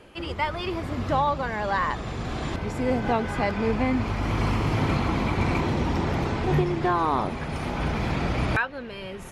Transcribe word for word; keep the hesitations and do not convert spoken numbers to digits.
That lady has a dog on her lap. You see the dog's head moving? Look at the dog. The problem is